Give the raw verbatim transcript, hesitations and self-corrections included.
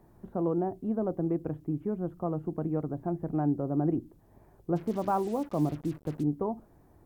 Barcelona i de la també prestigiosa Escola Superior de San Fernando de Madrid. La seva vàlua com a artista-pintor